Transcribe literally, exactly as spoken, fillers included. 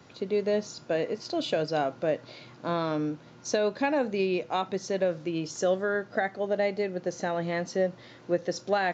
to do this, but it still shows up. But um, so kind of the opposite of the silver crackle that I did with the Sally Hansen. With this black,